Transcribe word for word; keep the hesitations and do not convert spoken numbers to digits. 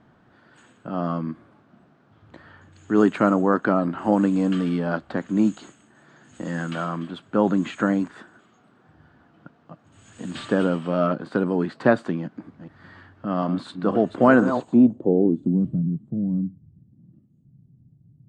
Um, really trying to work on honing in the uh, technique and um, just building strength instead of uh, instead of always testing it. Um, the whole point of the speed pole is to work on your form